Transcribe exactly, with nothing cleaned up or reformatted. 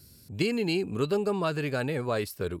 దీనిని మృదంగం మాదిరిగానే వాయిస్తారు.